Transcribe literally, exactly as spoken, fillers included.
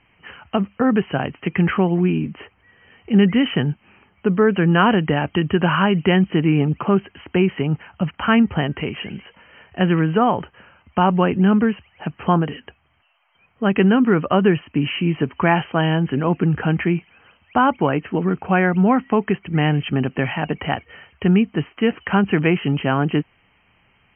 of herbicides to control weeds. In addition, the birds are not adapted to the high density and close spacing of pine plantations. As a result, bobwhite numbers have plummeted. Like a number of other species of grasslands and open country, bobwhites will require more focused management of their habitat to meet the stiff conservation challenges